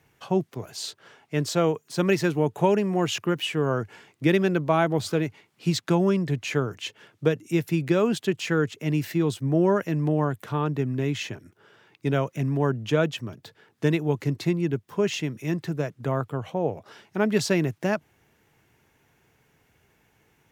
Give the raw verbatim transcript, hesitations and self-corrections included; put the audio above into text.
hopeless. And so somebody says, well, quote him more scripture or get him into Bible study. He's going to church. But if he goes to church and he feels more and more condemnation, you know, and more judgment, then it will continue to push him into that darker hole. And I'm just saying at that